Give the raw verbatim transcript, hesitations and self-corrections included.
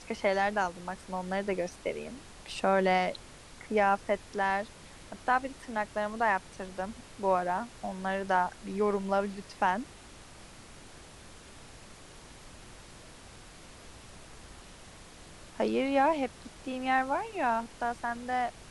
başka şeyler de aldım. Bak sana onları da göstereyim. Şöyle kıyafetler. Hatta bir tırnaklarımı da yaptırdım bu ara. Onları da bir yorumla lütfen. Hayır ya, hep gittiğim yer var ya. Hatta sen de